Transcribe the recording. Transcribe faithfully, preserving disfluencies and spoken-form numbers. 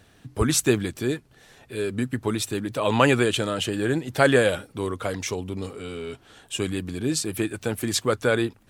polis devleti, büyük bir polis devleti Almanya'da yaşanan şeylerin İtalya'ya doğru kaymış olduğunu söyleyebiliriz. Zaten Feliz Guattari